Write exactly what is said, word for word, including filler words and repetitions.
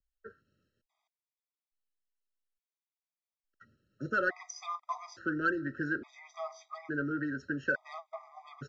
I thought I could sell this for money because it was used on screen in a movie that's been shut down.